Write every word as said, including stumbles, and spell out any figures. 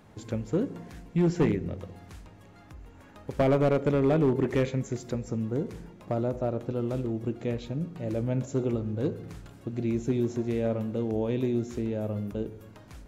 Systems use ചെയ്യുന്നത്. പലതരത്തിലുള്ള lubrication systems ഉണ്ട്, പല തരത്തിലുള്ള ലൂബ്രിക്കേഷൻ എലമെൻസുകളുണ്ട്. ഇപ്പോൾ ഗ്രീസ് യൂസ് ചെയ്യാറുണ്ട്, ഓയിൽ യൂസ് ചെയ്യാറുണ്ട്,